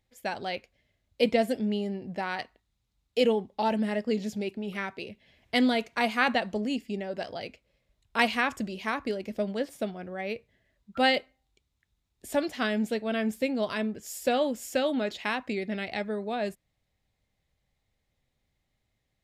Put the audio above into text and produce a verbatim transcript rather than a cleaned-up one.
that like it doesn't mean that it'll automatically just make me happy. And like I had that belief, you know, that like I have to be happy like if I'm with someone, right? But sometimes like when I'm single, I'm so so much happier than I ever was.